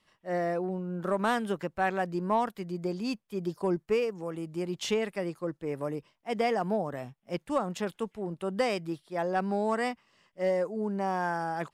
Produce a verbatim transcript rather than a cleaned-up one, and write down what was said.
eh, un romanzo che parla di morti, di delitti, di colpevoli, di ricerca di colpevoli, ed è l'amore. E tu a un certo punto dedichi all'amore eh, una,